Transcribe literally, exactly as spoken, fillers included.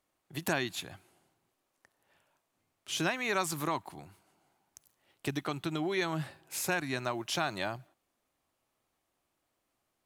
Witajcie. Przynajmniej raz w roku, kiedy kontynuuję serię nauczania,